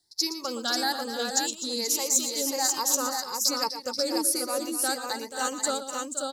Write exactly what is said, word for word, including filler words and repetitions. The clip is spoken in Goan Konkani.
पश्चिम बंगालात खंयची ई एस आय सी केंद्रां आसा जी रक्तपेढी सेवा दितात आनी तांचो